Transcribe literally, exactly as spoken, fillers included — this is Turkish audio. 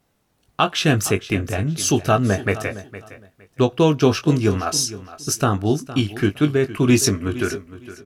Akşemseddin'den Sultan Mehmet'e. Doktor Coşkun Yılmaz, İstanbul İl Kültür ve Turizm Müdürü.